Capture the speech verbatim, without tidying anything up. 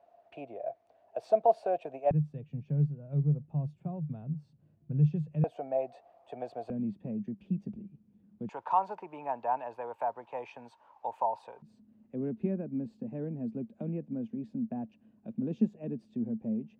Wikipedia. A simple search of the edit section shows that over the past twelve months, malicious edits were made to Miz Mazzoni's page repeatedly, which were constantly being undone as they were fabrications or falsehoods. It would appear that Mister Heron has looked only at the most recent batch of malicious edits to her page